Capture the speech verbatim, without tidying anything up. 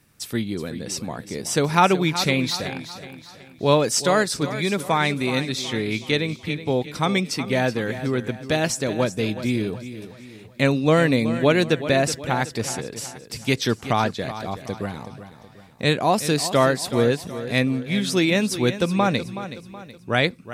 for you in this market. So how do we change that? Well, it starts with unifying the industry, getting people coming together who are the best at what they do, and learning what are the best practices to get your project off the ground. And it also starts with, and usually ends with, the money, right?